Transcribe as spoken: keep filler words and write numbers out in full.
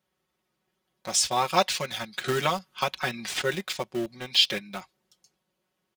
Das Fahrrad von Herrn Köhler hat einen völlig verbogenen Ständer.